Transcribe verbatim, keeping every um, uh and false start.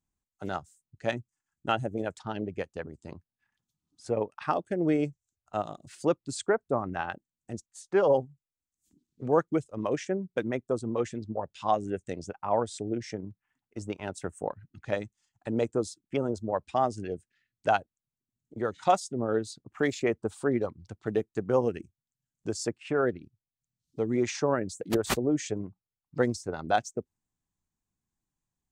enough, okay? Not having enough time to get to everything. So how can we uh, flip the script on that and still work with emotion, but make those emotions more positive things that our solution is the answer for, okay? And make those feelings more positive, that your customers appreciate the freedom, the predictability, the security, the reassurance that your solution brings to them. That's the